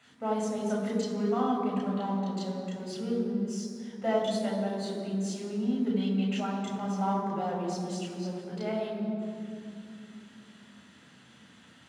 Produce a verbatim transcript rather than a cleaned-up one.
Bridesmaids on Critical Market went down to Toto's rooms, there to spend most of the ensuing evening in trying to puzzle out the various mysteries of the day.